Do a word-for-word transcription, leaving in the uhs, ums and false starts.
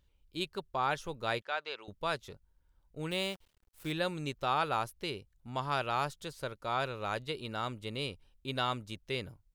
इक पार्श्व गायिका दे रूपा च, उ'नें फिल्म निताल आस्तै महाराश्ट्र सरकार राज्य इनाम जनेह् इनाम जित्ते न।